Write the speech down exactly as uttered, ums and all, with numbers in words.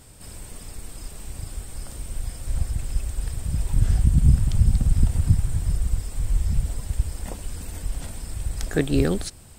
Good yields.